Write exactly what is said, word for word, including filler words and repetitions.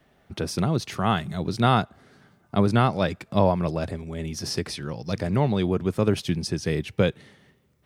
and I was trying. I was not, I was not like, oh, I'm going to let him win. He's a six-year-old, like I normally would with other students his age. But